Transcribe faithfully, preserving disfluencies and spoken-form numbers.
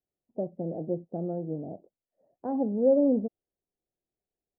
session of this summer unit. I have really enjoyed